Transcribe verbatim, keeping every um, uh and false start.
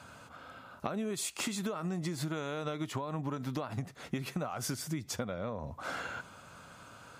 아니 왜 시키지도 않는 짓을 해. 나 이거 좋아하는 브랜드도 아닌데 이렇게 나왔을 수도 있잖아요.